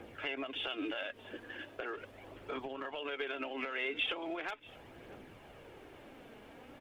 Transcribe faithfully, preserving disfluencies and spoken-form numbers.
payments, and uh, they're vulnerable maybe at an older age. So we have